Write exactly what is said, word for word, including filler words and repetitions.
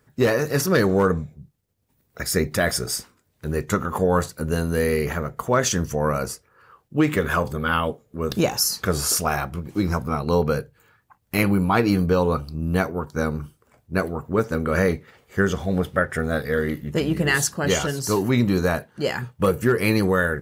Yeah, if somebody were to, like, say, Texas, and they took a course, and then they have a question for us, we can help them out with, yes, because of SLAB, we can help them out a little bit, and we might even be able to network them, network with them. Go, hey, here's a home inspector in that area you that can you can use. Ask questions. Yes, so we can do that. Yeah, but if you're anywhere